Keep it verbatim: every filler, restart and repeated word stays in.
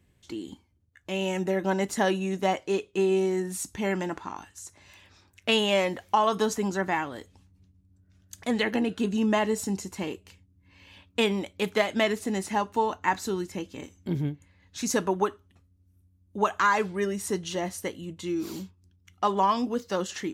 and they're going to tell you that it is perimenopause, and all of those things are valid, and they're going to give you medicine to take. And if that medicine is helpful, absolutely take it. Mm-hmm. She said, but what what I really suggest that you do, along with those treatments,